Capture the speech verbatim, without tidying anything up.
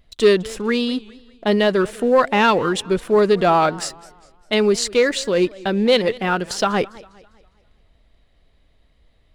stood three, another four hours before the dogs, and was scarcely a minute out of sight.